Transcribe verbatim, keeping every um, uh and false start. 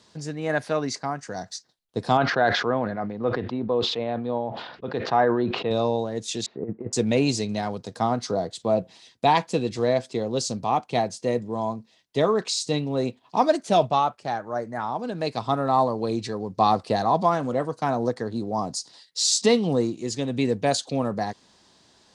in the N F L, these contracts. The contracts ruin it. I mean, look at Deebo Samuel, look at Tyreek Hill. It's just, it, it's amazing now with the contracts. But back to the draft here. Listen, Bobcat's dead wrong. Derek Stingley, I'm going to tell Bobcat right now, I'm going to make a one hundred dollars wager with Bobcat. I'll buy him whatever kind of liquor he wants. Stingley is going to be the best cornerback